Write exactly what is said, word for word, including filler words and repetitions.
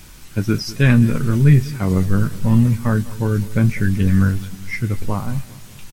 As it stands at release, however, only hardcore adventure gamers should apply.